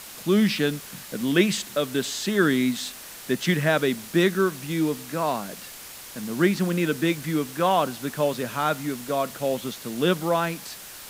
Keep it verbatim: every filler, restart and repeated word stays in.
conclusion, at least of this series, that you'd have a bigger view of God. And the reason we need a big view of God is because a high view of God calls us to live right,